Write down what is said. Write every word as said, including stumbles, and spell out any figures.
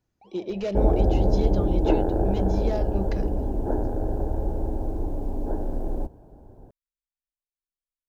est également étudié dans l'étude média locale.